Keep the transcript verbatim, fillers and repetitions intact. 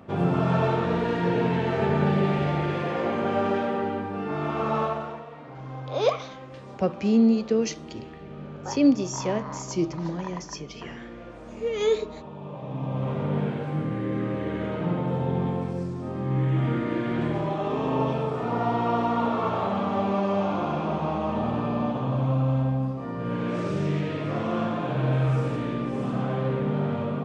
Папины дочки. семьдесят седьмая серия.